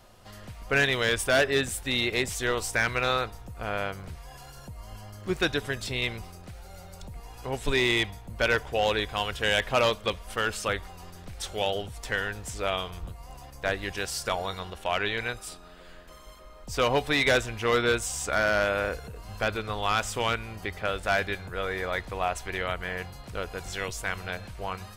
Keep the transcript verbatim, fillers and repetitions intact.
But anyways, that is the eight zero stamina um, with a different team. Hopefully better quality commentary. I cut out the first like twelve turns um, that you're just stalling on the fodder units. So hopefully you guys enjoy this uh, better than the last one, because I didn't really like the last video I made, that zero stamina one.